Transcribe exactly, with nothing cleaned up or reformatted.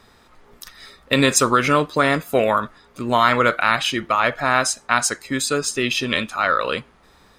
In its original planned form, the line would have actually bypassed Asakusa Station entirely.